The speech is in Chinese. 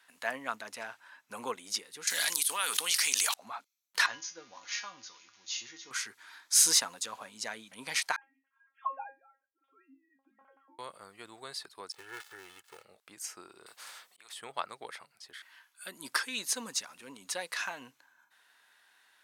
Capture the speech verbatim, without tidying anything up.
简单让大家能够理解，就是哎，你总要有东西可以聊嘛。谈资的往上走一步，其实就是思想的交换，一加一应该是大。说嗯，阅读跟写作其实是一种彼此一个循环的过程。其实，呃，你可以这么讲，就是你在看